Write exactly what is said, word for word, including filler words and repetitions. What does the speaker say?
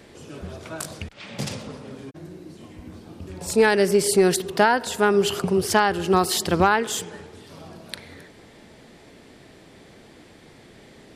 Senhoras e senhores deputados, vamos recomeçar os nossos trabalhos.